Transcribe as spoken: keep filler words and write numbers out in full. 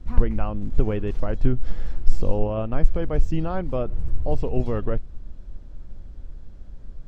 bring down the way they tried to. So uh, nice play by C nine, but also over aggressive.